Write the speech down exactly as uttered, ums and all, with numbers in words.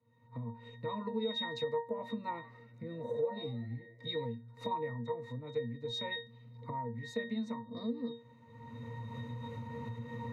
啊。然后如果要想叫它刮风呢，用活鲢鱼一尾，放两张符呢在鱼的鳃啊鱼鳃边上。嗯。